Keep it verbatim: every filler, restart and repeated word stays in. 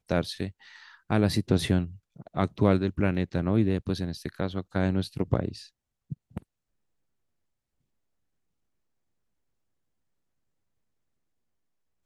adaptarse a la situación actual del planeta, ¿no? Y de, pues en este caso acá de nuestro país.